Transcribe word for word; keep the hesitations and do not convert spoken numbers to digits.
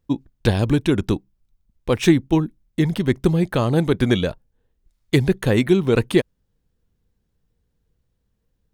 Tablet എടുത്തു, പക്ഷേ ഇപ്പോൾ എനിക്ക് വ്യക്തമായി കാണാൻ പറ്റുന്നില്ല. എന്റെ കൈകൾ വിറയ്ക്കാ.